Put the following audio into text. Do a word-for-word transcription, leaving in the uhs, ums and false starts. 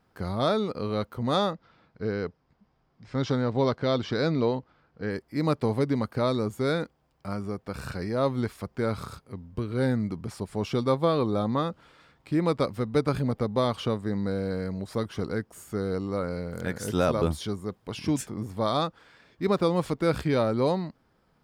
קהל, רק מה, לפני שאני אעבור לקהל שאין לו, אם אתה עובד עם הקהל הזה, אז אתה חייב לפתח ברנד בסופו של דבר. למה? כי אם אתה, ובטח אם אתה בא עכשיו עם מושג של אקס לאבס, שזה פשוט זוועה, אם אתה לא מפתח יעלום,